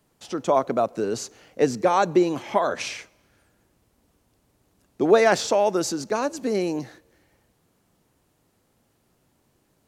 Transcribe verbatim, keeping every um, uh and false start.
talk about this as God being harsh. The way I saw this is God's being